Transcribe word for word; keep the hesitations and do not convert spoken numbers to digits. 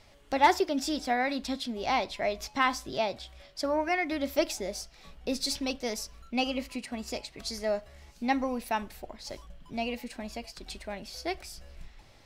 But as you can see, it's already touching the edge, right? It's past the edge. So what we're gonna do to fix this is just make this negative two twenty-six, which is the number we found before. So negative two twenty-six to two twenty-six.